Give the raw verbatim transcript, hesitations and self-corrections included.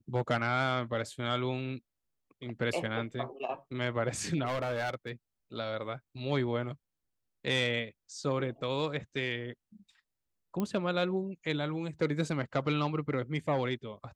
Bocanada me parece un álbum impresionante. Espectacular. Me parece una obra de arte, la verdad. Muy bueno. Eh, sobre todo, este, ¿cómo se llama el álbum? El álbum este ahorita se me escapa el nombre, pero es mi favorito.